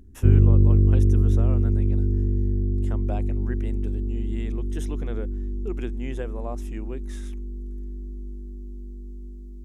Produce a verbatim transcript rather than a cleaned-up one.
food like, like most of us are, and then they're going to come back and rip into the new year. Look, just looking at a little bit of news over the last few weeks,